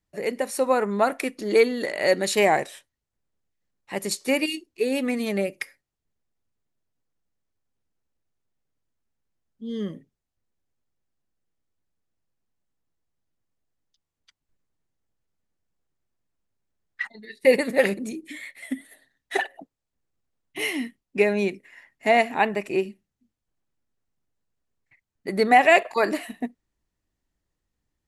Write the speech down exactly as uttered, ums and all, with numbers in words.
انت في سوبر ماركت للمشاعر، هتشتري ايه من هناك؟ امم. دماغي دي. جميل. ها، عندك ايه؟ دماغك ولا؟